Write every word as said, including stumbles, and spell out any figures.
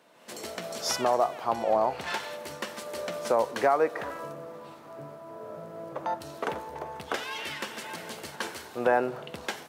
Smell that palm oil. So garlic, and then